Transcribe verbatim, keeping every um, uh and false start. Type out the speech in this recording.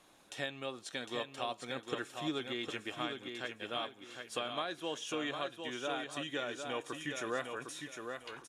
ten mil that's going to go up top. I'm going to put a feeler gauge in behind and tighten it up. So I might as well show you how to do that so you guys know for future reference.